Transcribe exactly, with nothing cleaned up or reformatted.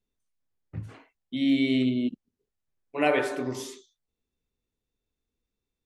Y un avestruz.